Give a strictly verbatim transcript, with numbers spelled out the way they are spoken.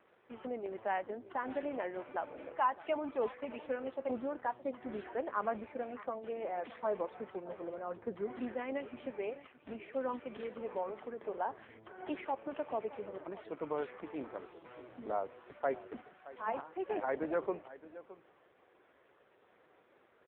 পিছনে নির্মিত আয়োজন চান্দালিন আর রূপ লাবণ্য। কাজ কেমন চলছে? বিশ্বরঙের সাথে পুজোর কাজটা একটু ডিফারেন্ট। আমার বিশ্বরঙের সঙ্গে ছয় বছর পূর্ণ হলো, মানে অর্ধ যুগ। ডিজাইনার হিসেবে বিশ্বরঙকে ধীরে ধীরে বড় করে তোলা, এই স্বপ্নটা কবে কি হবে? অনেক ছোট বয়স থেকেই ক্লাস ফাইভ থেকে ফাইভ থেকে যখন